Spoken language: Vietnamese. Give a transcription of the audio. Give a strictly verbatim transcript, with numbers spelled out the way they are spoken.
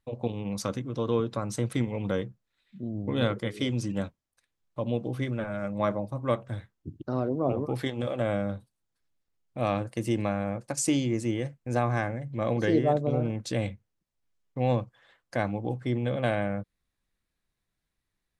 Không cùng sở thích của tôi tôi toàn xem phim của ông đấy. Ừ. Cũng như là cái phim gì nhỉ, có một bộ phim là Ngoài vòng pháp luật này, Ờ, đúng rồi, đúng một rồi. bộ phim nữa là ờ, cái gì mà taxi cái gì ấy, giao hàng ấy mà ông Taxi đấy Driver. ông trẻ, đúng rồi. Cả một bộ phim nữa là